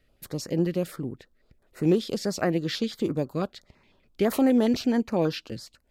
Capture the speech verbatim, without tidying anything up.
auf das Ende der Flut. Für mich ist das eine Geschichte über Gott, der von den Menschen enttäuscht ist